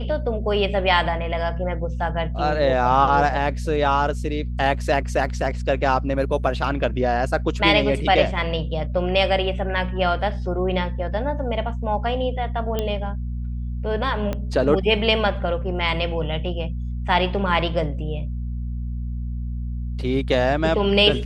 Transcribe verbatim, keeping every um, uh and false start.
तो तुमको ये सब याद आने लगा कि मैं गुस्सा करती हूँ, अरे वो करती यार हूँ, वो करती एक्स यार, सिर्फ एक्स एक्स एक्स एक्स करके आपने मेरे को परेशान कर दिया है, ऐसा कुछ हूँ। भी मैंने नहीं है, कुछ ठीक है। परेशान नहीं किया। तुमने अगर ये सब ना किया होता, शुरू ही ना किया होता ना, तो मेरे पास मौका ही नहीं था इतना बोलने का। तो ना मु- चलो मुझे ब्लेम मत करो कि मैंने बोला, ठीक है? सारी तुम्हारी गलती है ठीक है, कि मैं तुमने इस